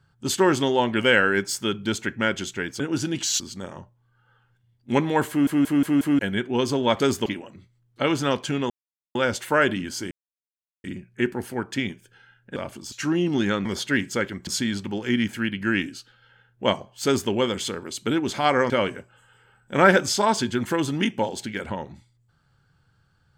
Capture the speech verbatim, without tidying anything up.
The store is no longer there. It's the district magistrate's. And it was an excuse now. One more food, food, food, food, food, and it was a lot as the lucky one. I was in Altoona last Friday, you see, April fourteenth. The office extremely on the streets. I can seasonable eighty-three degrees. Well, says the weather service, but it was hotter, I'll tell you. And I had sausage and frozen meatballs to get home.